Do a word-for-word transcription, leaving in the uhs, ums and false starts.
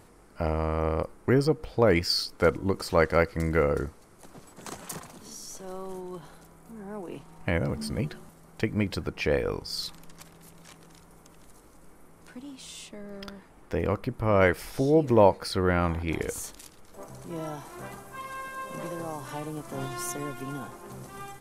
Uh, where's a place that looks like I can go? So, where are we? Hey, that looks neat. Take me to the jails. Pretty sure... They occupy four blocks around here. Yeah. Maybe they're all hiding at the Saravina.